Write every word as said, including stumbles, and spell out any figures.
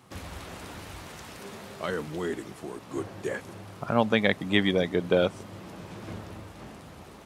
I am waiting for a good death. I don't think I could give you that good death.